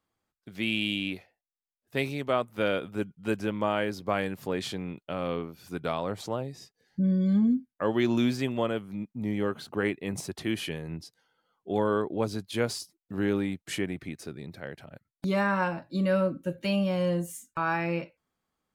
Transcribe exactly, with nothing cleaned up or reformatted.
the thinking about the the the demise by inflation of the dollar slice. Mm-hmm. Are we losing one of New York's great institutions, or was it just really shitty pizza the entire time? Yeah, you know, the thing is, I